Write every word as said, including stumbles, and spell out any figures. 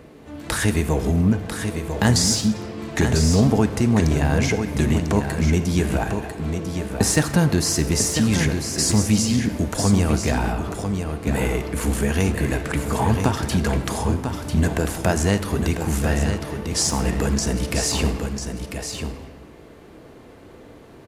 Trevevorum, ainsi que de nombreux témoignages de l'époque médiévale. Certains de ces vestiges sont visibles au premier regard, mais vous verrez que la plus grande partie d'entre eux ne peuvent pas être découverts sans les bonnes indications.